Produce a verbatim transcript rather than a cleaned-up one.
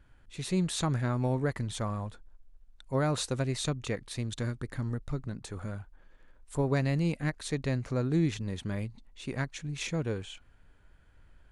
She seemed somehow more reconciled, or else the very subject seems to have become repugnant to her, for when any accidental allusion is made, she actually shudders.